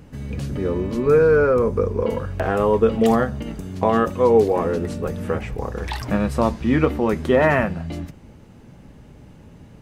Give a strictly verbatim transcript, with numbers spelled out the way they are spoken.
Needs to be a little bit lower. Add a little bit more R O water. This is like fresh water. And it's all beautiful again.